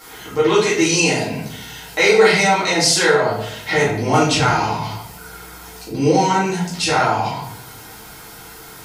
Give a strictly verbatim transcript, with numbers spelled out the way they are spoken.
But look at the end. Abraham and Sarah had one child. One child.